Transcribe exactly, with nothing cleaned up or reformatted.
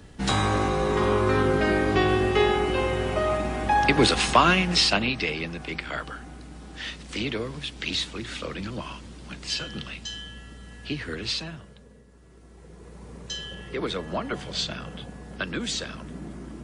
It was a fine, sunny day in the big harbor. Theodore was peacefully floating along when suddenly he heard a sound. It was a wonderful sound, a new sound.